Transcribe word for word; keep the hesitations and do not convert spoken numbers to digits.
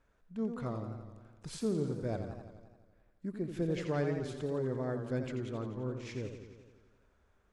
Do come, the sooner the better. You can finish writing the story of our adventures on board ship.